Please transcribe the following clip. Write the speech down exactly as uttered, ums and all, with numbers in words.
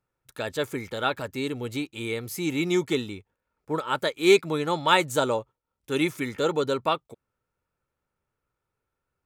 उदकाच्या फिल्टराखातीर म्हजी A M C renew केल्ली, पूण आतां एक म्हयनो मायज जालो, तरी फिल्टर बदलपाक